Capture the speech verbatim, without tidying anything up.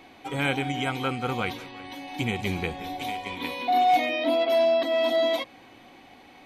Elimi yanlandırıp ayt. Ine dinle.